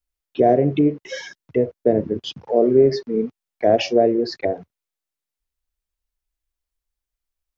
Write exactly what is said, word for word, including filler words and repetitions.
Guaranteed death benefits always mean cash value scam.